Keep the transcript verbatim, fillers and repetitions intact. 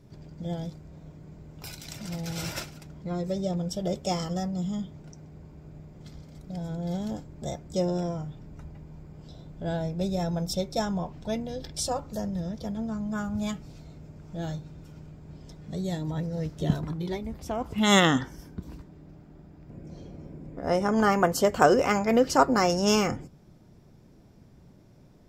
Rồi à, rồi bây giờ mình sẽ để cà lên nè ha. Đó, đẹp chưa? Rồi bây giờ mình sẽ cho một cái nước sốt lên nữa cho nó ngon ngon nha. Rồi bây giờ mọi người chờ mình đi lấy nước sốt ha. Rồi hôm nay mình sẽ thử ăn cái nước sốt này nha.